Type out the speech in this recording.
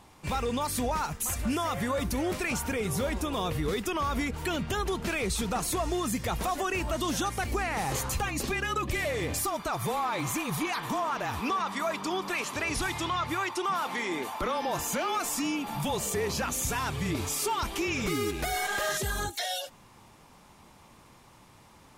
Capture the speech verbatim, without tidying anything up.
Para o nosso WhatsApp nove oito um três três oito nove oito nove, cantando o trecho da sua música favorita do Jota Quest. Tá esperando o quê? Solta a voz e envia agora. nove oito um três três oito nove oito nove. Promoção assim, você já sabe. Só aqui.